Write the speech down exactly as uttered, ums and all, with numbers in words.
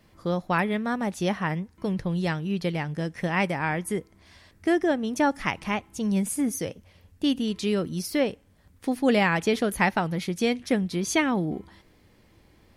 和华人妈妈杰涵共同养育着两个可爱的儿子。哥哥名叫凯凯，今年四岁，弟弟只有一岁。夫妇俩接受采访的时间正值下午。